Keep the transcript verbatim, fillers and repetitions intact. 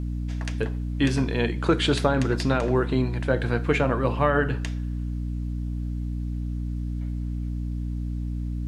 it isn't, it clicks just fine, but it's not working. In fact, if I push on it real hard,